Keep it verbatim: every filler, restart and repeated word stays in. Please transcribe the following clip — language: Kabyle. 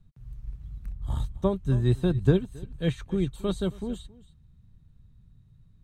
Xeṭṭant di taddart acku yeṭṭef-as afus